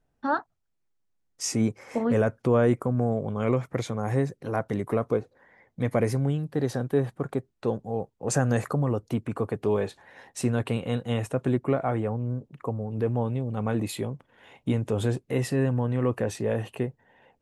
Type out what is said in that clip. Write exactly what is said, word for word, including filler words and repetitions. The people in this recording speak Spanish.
Ah, Sí, él uy, actúa ahí como uno de los personajes. La película, pues, me parece muy interesante, es porque, to- o, o sea, no es como lo típico que tú ves, sino que en, en esta película había un, como un demonio, una maldición, y entonces ese demonio lo que hacía es que